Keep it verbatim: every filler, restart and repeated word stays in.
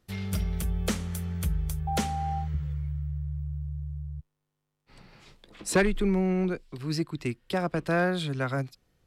Salut tout le monde, vous écoutez Carapatage, la, ra-